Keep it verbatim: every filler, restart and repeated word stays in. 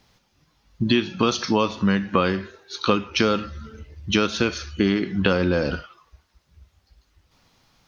This bust was made by sculptor Joseph A. Dallaire.